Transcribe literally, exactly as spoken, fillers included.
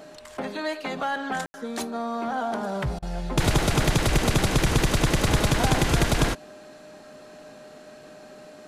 If you make a bad man sing, oh.